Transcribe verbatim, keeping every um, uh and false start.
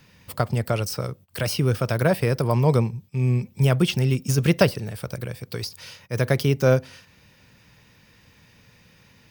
как мне кажется, красивая фотография — это во многом необычная или изобретательная фотография. То есть это какие-то